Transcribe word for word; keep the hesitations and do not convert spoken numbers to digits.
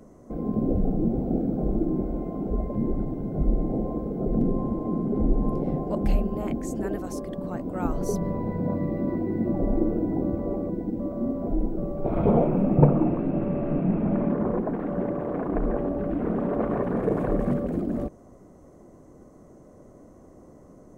What came next, none of us could quite grasp.